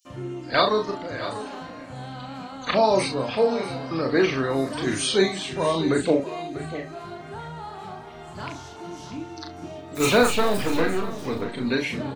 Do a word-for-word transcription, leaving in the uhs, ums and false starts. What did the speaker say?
out of the path, caused the whole nation of Israel to cease from before. Does that sound familiar with the condition